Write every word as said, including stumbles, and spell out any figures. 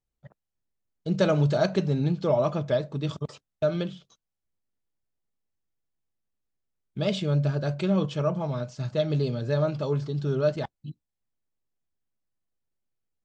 انت لو متاكد ان انتوا العلاقه بتاعتكم دي خلاص هتكمل، ماشي، ما انت هتاكلها وتشربها، ما هتس- هتعمل ايه؟ ما زي ما انت قلت انتوا دلوقتي.